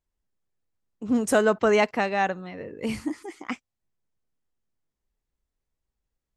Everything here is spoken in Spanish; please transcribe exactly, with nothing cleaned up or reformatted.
Solo podía cagarme, bebé.